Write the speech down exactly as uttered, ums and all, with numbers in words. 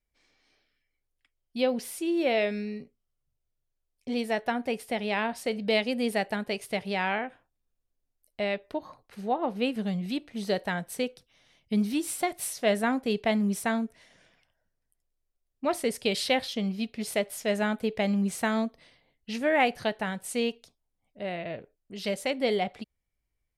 Il y a aussi euh, les attentes extérieures, se libérer des attentes extérieures euh, pour pouvoir vivre une vie plus authentique, une vie satisfaisante et épanouissante. Moi, c'est ce que je cherche, une vie plus satisfaisante, épanouissante. Je veux être authentique. Euh, j'essaie de l'appliquer.